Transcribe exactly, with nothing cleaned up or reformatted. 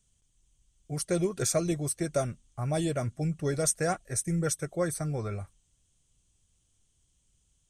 Uste dut esaldi guztietan amaieran puntua idaztea ezinbestekoa izango dela.